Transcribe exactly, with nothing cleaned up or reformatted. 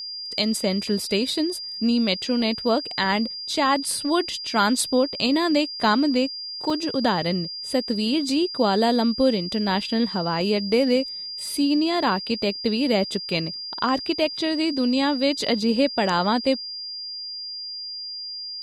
in Central Stations ਨੀ metro network and ਚੈਡਸਵੁੱਡ transport ਇਹਨਾਂ ਦੇ ਕੰਮ ਦੇ ਕੁਝ ਉਦਾਹਰਨ। ਸਤਵੀਰ ਜੀ ਕੁਆਲਾਲੰਪੁਰ ਇੰਟਰਨੈਸ਼ਨਲ ਹਵਾਈ ਅੱਡੇ ਦੇ ਸੀਨੀਅਰ ਆਰਕੀਟੈਕਟ ਵੀ ਰਹਿ ਚੁੱਕੇ ਨੇ। ਆਰਕੀਟੈਕਚਰ ਦੀ ਦੁਨੀਆ ਵਿੱਚ ਅਜਿਹੇ ਪੜਾਵਾਂ ਤੇ